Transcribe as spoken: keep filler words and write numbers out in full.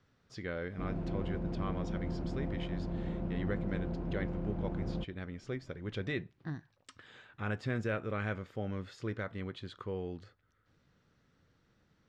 ago, and I told you at the time I was having some sleep issues. Yeah, you recommended going to the Bullcock Institute and having a sleep study, which I did. Mm. And it turns out that I have a form of sleep apnea which is called